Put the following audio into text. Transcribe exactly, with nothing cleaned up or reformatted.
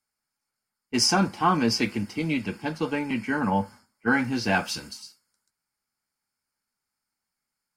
His son Thomas had continued the Pennsylvania Journal during his absence.